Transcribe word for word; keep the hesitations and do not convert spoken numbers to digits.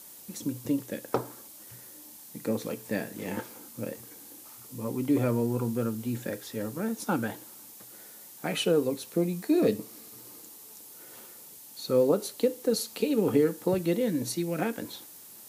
Makes me think that it goes like that, yeah. But, but we do have a little bit of defects here, but it's not bad. Actually, it looks pretty good. So let's get this cable here, plug it in, and see what happens.